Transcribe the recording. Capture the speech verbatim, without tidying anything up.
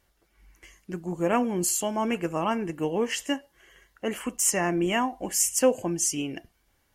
Deg ugraw n Ṣṣumam i yeḍran deg ɣuct alef u ttɛemya u setta u xemsin.